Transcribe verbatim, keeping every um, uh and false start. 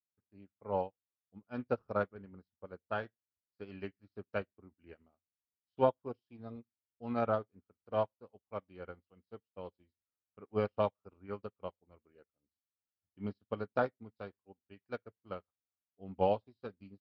die vra om in te gryp in die munisipaliteit se elektrisiteitsprobleme. Swak voorsiening, onderhoud en vertraagde opgradering van substasies veroorsaak gereelde kragonderbrekings. Die munisipaliteit moet sy grondwetlike plig om basiese dienste